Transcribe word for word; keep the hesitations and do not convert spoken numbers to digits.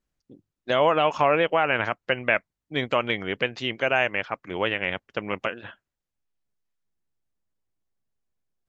แล้วแล้วเขาเรียกว่าอะไรนะครับเป็นแบบหนึ่งต่อหนึ่งหรือเป็นทีมก็ได้ไหมครับหรือว่ายังไงครับจำนวนประ